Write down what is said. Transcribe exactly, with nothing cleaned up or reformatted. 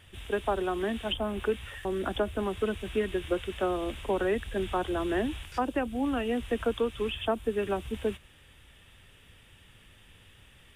spre Parlament, așa încât um, această măsură să fie dezbătută corect în Parlament. Partea bună este că totuși șaptezeci la sută